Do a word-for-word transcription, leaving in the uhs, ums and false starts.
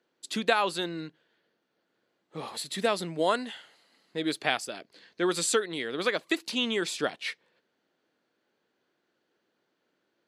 two thousand, oh, was it two thousand one? Maybe it was past that. There was a certain year. There was like a fifteen-year stretch